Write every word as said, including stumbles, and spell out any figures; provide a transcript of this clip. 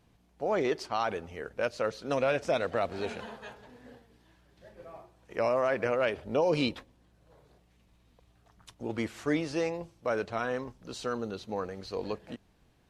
Boy, it's hot in here. That's our no, that's not our proposition. All right, all right. No heat. We'll be freezing by the time the sermon this morning, so look